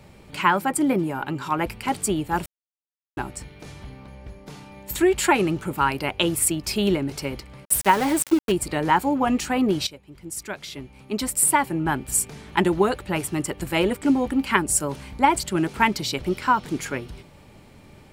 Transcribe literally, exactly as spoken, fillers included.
celf a dylunio yng Ngholeg Caerdydd ar Fynod. Through training provider A C T Limited, Stella has completed a level one traineeship in construction in just seven months, and a work placement at the Vale of Glamorgan Council led to an apprenticeship in carpentry.